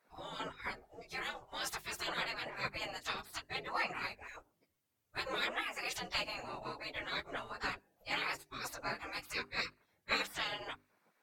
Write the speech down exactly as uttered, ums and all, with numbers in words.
on, you know, most of us are not even happy in the jobs that we're doing right now. With modernization taking over, we do not know that it is possible to mix up with person